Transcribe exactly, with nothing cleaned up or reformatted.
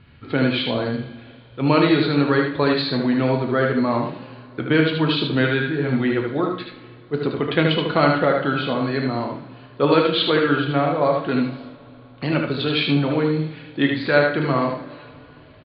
the finish line. The money is in the right place and we know the right amount. The bids were submitted and we have worked with the potential contractors on the amount. The legislator is not often in a position knowing the exact amount